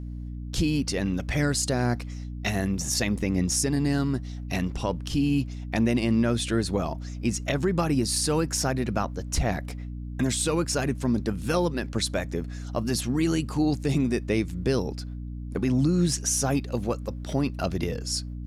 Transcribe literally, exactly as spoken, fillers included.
Keat and the pair stack, and same thing in Synonym and PubKey, and then in Nostr as well, is everybody is so excited about the tech, and they're so excited from a development perspective of this really cool thing that they've built, that we lose sight of what the point of it is.